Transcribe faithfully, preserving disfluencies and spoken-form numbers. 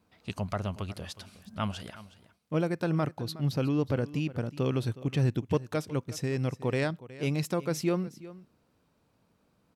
que comparta un poquito esto. Vamos allá. Hola, ¿qué tal, Marcos? Un saludo para ti y para todos los escuchas de tu podcast Lo que sé de Norcorea. En esta ocasión